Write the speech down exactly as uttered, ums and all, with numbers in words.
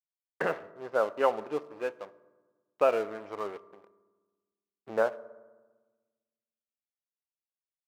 не знаю, вот я умудрился взять там старый Range Rover, да,